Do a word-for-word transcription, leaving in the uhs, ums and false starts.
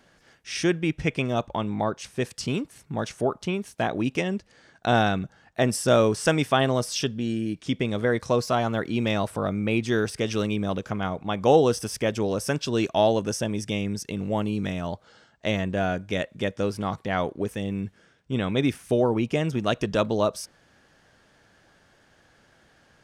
should be picking up on March fifteenth, March fourteenth, that weekend. Um, and so semifinalists should be keeping a very close eye on their email for a major scheduling email to come out. My goal is to schedule essentially all of the semis games in one email and uh, get get those knocked out within, you know, maybe four weekends. We'd like to double up